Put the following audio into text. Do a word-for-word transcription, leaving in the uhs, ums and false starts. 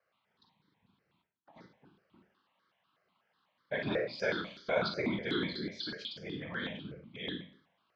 Okay, so first thing we do is we switch to the arrangement view.